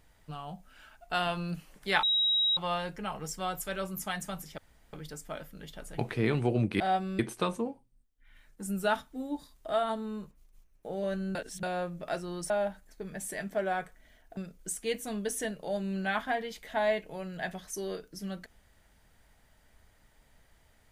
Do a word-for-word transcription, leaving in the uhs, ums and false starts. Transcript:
Genau. Ähm, ja, aber genau, das war zweitausendzweiundzwanzig, habe ich das veröffentlicht tatsächlich. Okay, und worum geht, Ähm, geht's da so? Das ist ein Sachbuch ähm, und äh, also es ist beim S C M-Verlag. Ähm, es geht so ein bisschen um Nachhaltigkeit und einfach so, so eine